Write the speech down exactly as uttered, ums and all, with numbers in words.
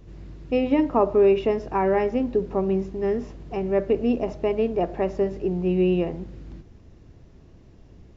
Asian corporations are rising to prominence and rapidly expanding their presence in the region